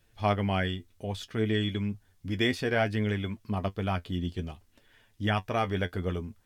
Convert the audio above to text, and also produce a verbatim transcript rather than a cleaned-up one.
ഭാഗമായി ഓസ്ട്രേലിയയിലും വിദേശ രാജ്യങ്ങളിലും നടപ്പിലാക്കിയിരിക്കുന്ന യാത്രാവിലക്കുകളും